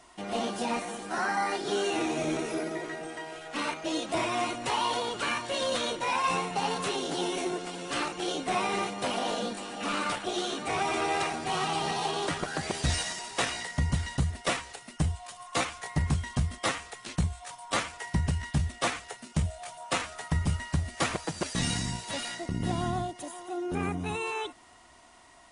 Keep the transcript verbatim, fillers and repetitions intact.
Just for you. Happy birthday, happy birthday to you. Happy birthday, happy birthday. Just a day, just another